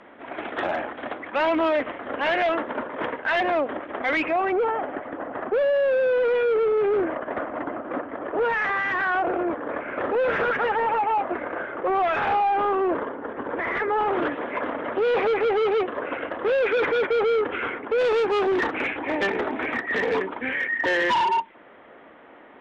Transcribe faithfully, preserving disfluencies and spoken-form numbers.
Vamos! Otto! Otto! Are we going yet? Woo! Wow! Wow! Vamos!